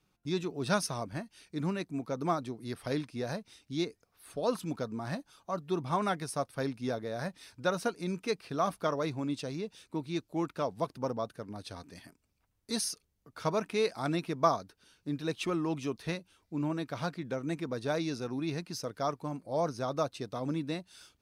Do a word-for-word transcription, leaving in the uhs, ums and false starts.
ये जो ओझा साहब हैं, इन्होंने एक मुकदमा जो ये फाइल किया है, ये फॉल्स मुकदमा है और दुर्भावना के साथ फाइल किया गया है। दरअसल इनके खिलाफ कार्रवाई होनी चाहिए क्योंकि ये कोर्ट का वक्त बर्बाद करना चाहते हैं। इस खबर के आने के बाद इंटेलेक्चुअल लोग जो थे उन्होंने कहा कि डरने के बजाय ये ज़रूरी है कि सरकार को हम और ज़्यादा चेतावनी दें,